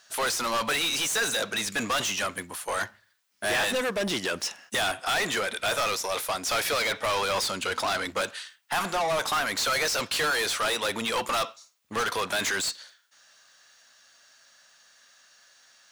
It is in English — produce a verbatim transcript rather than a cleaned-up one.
forcing him up. But he, he says that, but he's been bungee jumping before. And yeah, I've never bungee jumped. Yeah, I enjoyed it. I thought it was a lot of fun. So I feel like I'd probably also enjoy climbing, but haven't done a lot of climbing. So I guess I'm curious, right? Like when you open up Vertical Adventures,